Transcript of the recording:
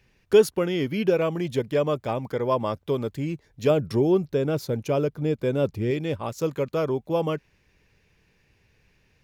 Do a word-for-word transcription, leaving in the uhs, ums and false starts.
ચોક્કસપણે એવી ડરામણી જગ્યામાં કામ કરવા માંગતો નથી, જ્યાં ડ્રોન તેના સંચાલકને તેના ધ્યેયને હાંસલ કરતા રોકવા માટે...